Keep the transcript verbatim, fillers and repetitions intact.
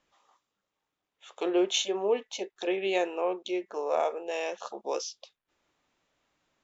включи мультик крылья ноги главное хвост